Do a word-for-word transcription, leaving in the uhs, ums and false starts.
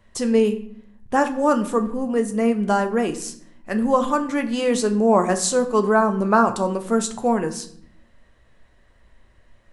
To me, that one from whom is named thy race, and who a hundred years and more has circled round the mount on the first cornice,